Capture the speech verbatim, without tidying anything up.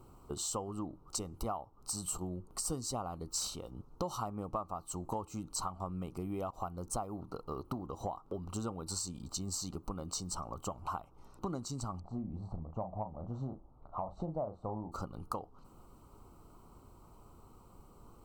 收入减掉支出，剩下来的钱都还没有办法足够去偿还每个月要还的债务的额度的话，我们就认为这是已经是一个不能清偿的状态。不能清偿之余是什么状况呢？就是好，现在的收入可能够，